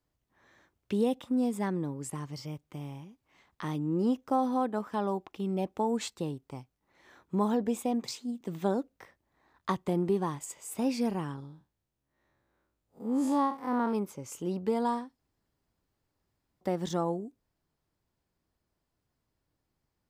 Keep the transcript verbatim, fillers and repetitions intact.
Pěkně za mnou zavřete a nikoho do chaloupky nepouštějte. Mohl by sem přijít vlk a ten by vás sežral. Hůzák a mamince slíbila, otevřou